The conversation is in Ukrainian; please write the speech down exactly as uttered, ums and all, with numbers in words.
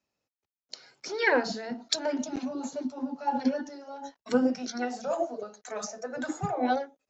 — Княже, — тоненьким голосом погукав Гатило, — Великий князь Рогволод просить тебе до хорому.